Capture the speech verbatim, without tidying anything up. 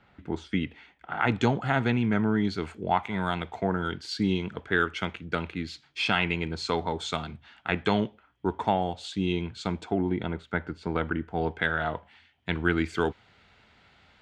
people's feet. I don't have any memories of walking around the corner and seeing a pair of Chunky Dunkies shining in the Soho sun. I don't recall seeing some totally unexpected celebrity pull a pair out and really throw